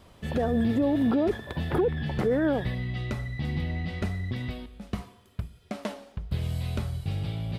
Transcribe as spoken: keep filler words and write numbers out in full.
Smells so good. Good girl.